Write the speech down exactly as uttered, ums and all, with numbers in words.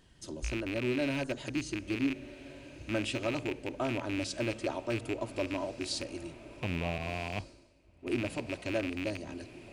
صلى الله عليه وسلم يروي لنا هذا الحديث الجليل: من شغله القرآن عن مسألتي أعطيته أفضل ما أعطي السائلين. الله. وإن فضل كلام الله على